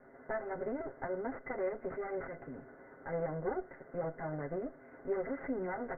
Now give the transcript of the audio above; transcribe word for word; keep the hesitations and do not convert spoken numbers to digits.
Per l'abril, el mascarell que ja és aquí, el llengut i el teuladí i el rossinyol de